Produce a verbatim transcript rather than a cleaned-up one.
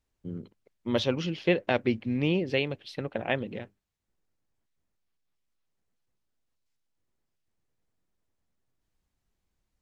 م- ما شالوش الفرقة بجنيه زي ما كريستيانو كان عامل يعني.